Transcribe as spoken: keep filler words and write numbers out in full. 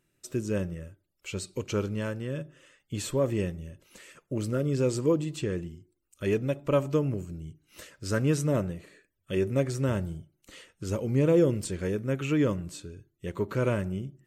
wstydzenie, przez oczernianie i sławienie, uznani za zwodzicieli, a jednak prawdomówni, za nieznanych, a jednak znani, za umierających, a jednak żyjący, jako karani,